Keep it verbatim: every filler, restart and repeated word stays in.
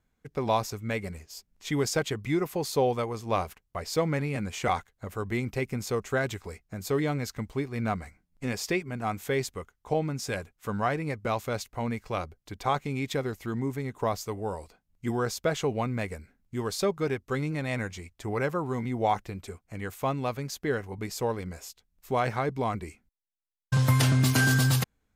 The loss of Megan is. She was such a beautiful soul that was loved by so many, and the shock of her being taken so tragically and so young is completely numbing. In a statement on Facebook, Coleman said, "From riding at Belfast Pony Club to talking each other through moving across the world, you were a special one, Megan. You were so good at bringing an energy to whatever room you walked into, and your fun-loving spirit will be sorely missed. Fly high, Blondie."